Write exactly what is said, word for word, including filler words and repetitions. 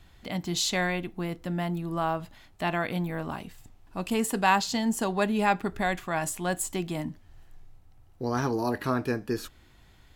and to share it with the men you love that are in your life. Okay, Sebastian, so what do you have prepared for us? Let's dig in. Well, I have a lot of content this